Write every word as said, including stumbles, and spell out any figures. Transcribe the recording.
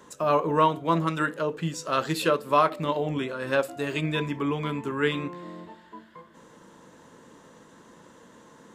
Uh, around one hundred L Ps are Richard Wagner only. I have Der Ring der Nibelungen, The Ring,